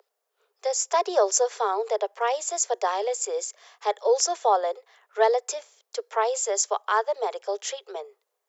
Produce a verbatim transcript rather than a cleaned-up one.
The study also found that the prices for dialysis had also fallen relative to prices for other medical treatment.